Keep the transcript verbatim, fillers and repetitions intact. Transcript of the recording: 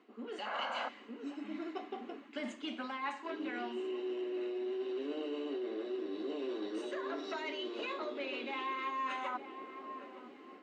Who's that? Let's get the last one, girls. Somebody help me now.